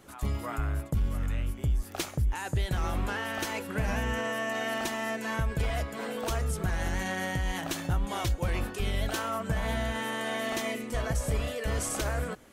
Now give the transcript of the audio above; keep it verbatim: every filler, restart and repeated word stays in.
I've been on my grind, I'm getting what's mine. I'm up working all night till I see the sun.